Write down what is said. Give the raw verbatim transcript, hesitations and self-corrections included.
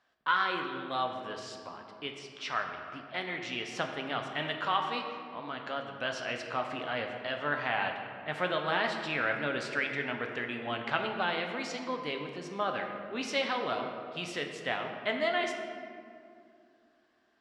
I love this spot. It's charming. The energy is something else. And the coffee? Oh my god, the best iced coffee I have ever had. And for the last year, I've noticed stranger number thirty-one coming by every single day with his mother. We say hello, he sits down, and then I...